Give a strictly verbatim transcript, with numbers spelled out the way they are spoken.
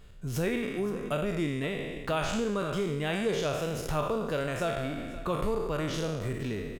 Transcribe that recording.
झैन उल अबिदिनने काश्मीरमध्ये न्याय्य शासन स्थापन करण्यासाठी कठोर परिश्रम घेतले.